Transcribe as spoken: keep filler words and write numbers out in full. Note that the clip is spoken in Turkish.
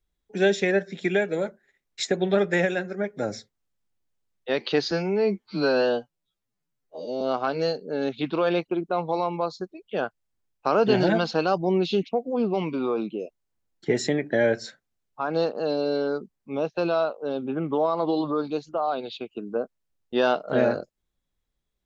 güzel şeyler, fikirler de var. İşte bunları değerlendirmek lazım. Ya kesinlikle. Ee, hani e, hidroelektrikten falan bahsettik ya. Karadeniz Aha, mesela bunun için çok uygun bir bölge. kesinlikle evet. Hani e, mesela e, bizim Doğu Anadolu bölgesi de aynı şekilde. Ya Evet.